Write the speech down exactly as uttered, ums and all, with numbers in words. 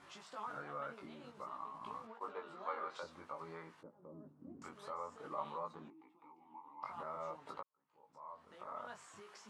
أيوة أكيد مع كل الفيروسات دي طبيعي بتحصل بسبب الأمراض اللي بتيجي واحدة بتتعرض فوق بعض.